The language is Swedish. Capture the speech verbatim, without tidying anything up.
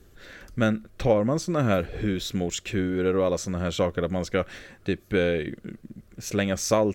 Men tar man såna här husmorskurer och alla såna här saker att man ska typ eh, slänga salt